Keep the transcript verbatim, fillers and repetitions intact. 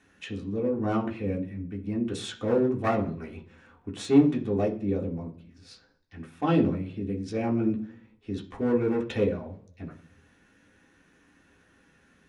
his little round head and begin to scold violently, which seemed to delight the other monkeys. And finally he'd examine his poor little tail and